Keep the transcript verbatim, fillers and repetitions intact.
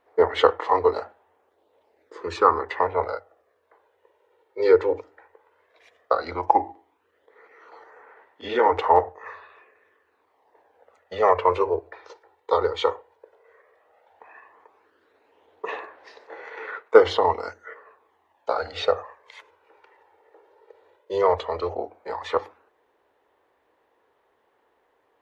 两下穿过来，从下面穿上来，捏住，打一个扣，一样长，一样长之后打两下，再上来打一下，一样长之后两下。